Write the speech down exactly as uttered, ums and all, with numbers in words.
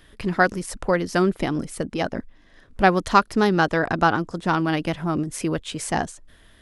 can hardly support his own family," said the other. "But I will talk to my mother about Uncle John when I get home and see what she says."